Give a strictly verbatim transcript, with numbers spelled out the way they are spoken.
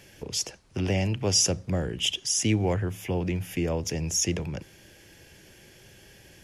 The land was submerged, seawater flowed in fields and settlements.